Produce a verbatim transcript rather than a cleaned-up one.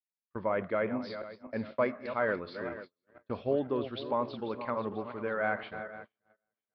provide guidance, and fight tirelessly to hold those responsible accountable for their actions.